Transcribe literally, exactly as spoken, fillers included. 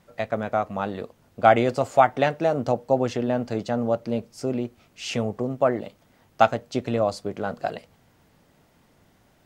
एकामेकाक मारल्यो। गाडयेचो फाटल्यांतल्यान धपको बशिल्ल्यान थंयच्यान वतले एक चली शेंवटून पडलें। ताका चिखले हॉस्पिटलांत घालें।